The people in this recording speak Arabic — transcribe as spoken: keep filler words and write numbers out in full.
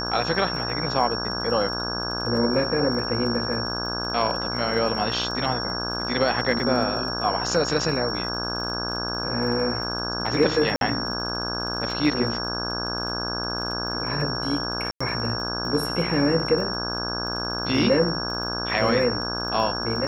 على فكره احنا محتاجين نصعب الدنيا، ايه رايك؟ انا والله فعلا محتاجين ده فعلا. اه طب ما- يلا معلش ادينا واحده كمان، اديني بقى حاجه كده صعبه، حاسس الاسئله سهله قوي يعني. آه عايزين تف... جدا. يعني تفكير كده. هديك واحدة. بص، في حيوان كده في ايه؟ بينام. حيوان حيوان اه بينام